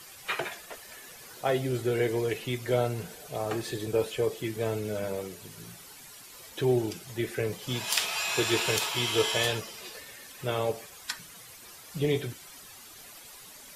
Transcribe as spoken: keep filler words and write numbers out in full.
I use the regular heat gun. Uh, this is industrial heat gun. Uh, two different heats for different speeds of fan. Now you need to